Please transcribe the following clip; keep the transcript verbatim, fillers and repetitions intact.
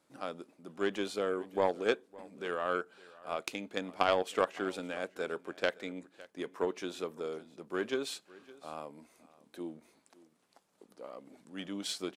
Uh, the, the bridges are well lit. There are uh, kingpin pile structures in that that are protecting the approaches of the, the bridges um, to um, reduce the